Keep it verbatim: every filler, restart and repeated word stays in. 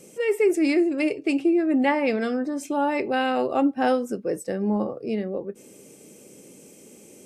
those things where you're thinking of a name, and I'm just like, well, I'm Pearls of Wisdom. What, you know, what would...